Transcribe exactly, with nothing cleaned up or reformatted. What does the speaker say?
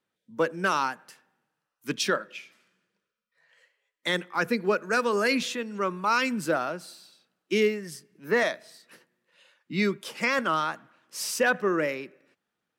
but not the church. And I think what Revelation reminds us is this: you cannot separate